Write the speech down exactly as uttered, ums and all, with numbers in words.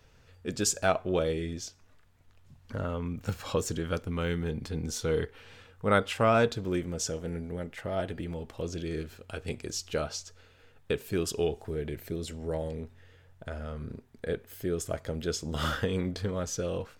it just outweighs um, the positive at the moment. And so when I try to believe in myself and when I try to be more positive, I think it's just, it feels awkward. It feels wrong. Um, it feels like I'm just lying to myself.